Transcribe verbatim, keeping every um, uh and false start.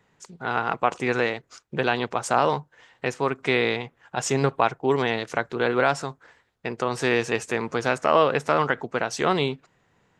a partir de, del año pasado, es porque haciendo parkour me fracturé el brazo. Entonces, este, pues ha estado, he estado en recuperación y